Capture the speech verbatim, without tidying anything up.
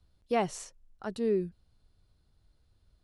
Yes, I do.